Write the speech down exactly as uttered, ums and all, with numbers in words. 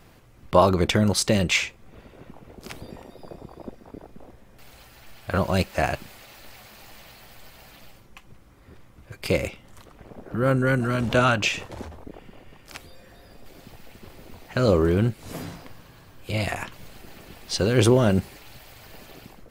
Bog of Eternal Stench. I don't like that. Okay. Run, run, run, dodge. Hello, Rune. Yeah. So there's one.